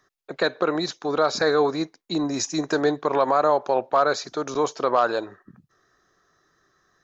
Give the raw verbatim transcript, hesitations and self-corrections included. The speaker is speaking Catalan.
Aquest permís podrà ser gaudit indistintament per la mare o pel pare si tots dos treballen.